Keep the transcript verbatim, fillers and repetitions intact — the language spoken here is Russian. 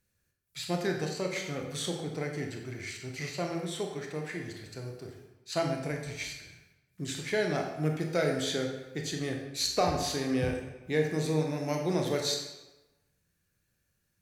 посмотреть достаточно высокую трагедию греческую. Это же самое высокое, что вообще есть в литературе. Самое трагическое. Не случайно мы питаемся этими станциями, я их назову, могу назвать